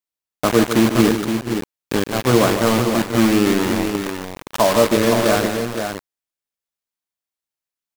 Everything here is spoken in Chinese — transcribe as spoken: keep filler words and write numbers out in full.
他会出片，对，他会晚上去跑到别人家里。